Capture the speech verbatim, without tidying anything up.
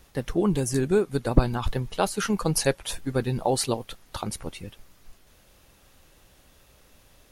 Der Ton der Silbe wird dabei nach dem klassischen Konzept über den Auslaut transportiert.